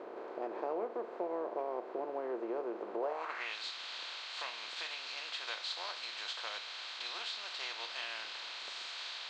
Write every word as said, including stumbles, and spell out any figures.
And however far off one way or the other the blade is from fitting into that slot you just cut, you loosen the table and